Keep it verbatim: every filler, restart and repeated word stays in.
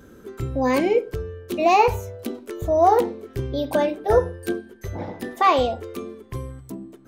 one plus four equal to five.